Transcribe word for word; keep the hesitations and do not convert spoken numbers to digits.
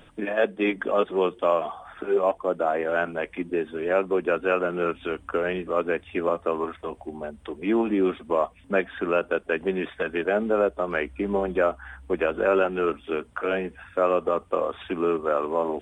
Ugye eddig az volt a fő akadálya ennek idézőjelben, hogy az ellenőrző könyv az egy hivatalos dokumentum. Júliusban megszületett egy miniszteri rendelet, amely kimondja, hogy az ellenőrző könyv feladata a szülővel való